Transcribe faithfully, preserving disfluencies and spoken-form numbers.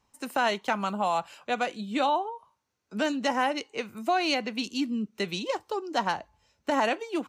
färg kan man ha? Och jag bara, ja, men det här, vad är det vi inte vet om det här? Det här har vi gjort